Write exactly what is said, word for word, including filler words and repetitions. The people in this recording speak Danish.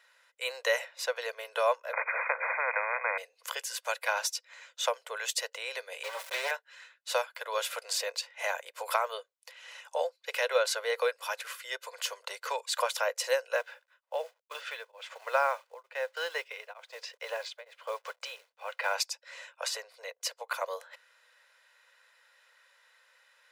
Inden da, så vil jeg minde dig om, at en fritidspodcast, som du har lyst til at dele med endnu flere, så kan du også få den sendt her i programmet. Og det kan du altså ved at gå ind på radio fire punktum d k skråstreg talentlab og udfylde vores formular, hvor du kan vedlægge et afsnit eller en smagsprøve på din podcast og sende den ind til programmet.